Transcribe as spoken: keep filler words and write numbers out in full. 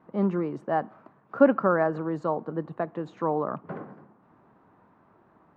injuries that could occur as a result of the defective stroller.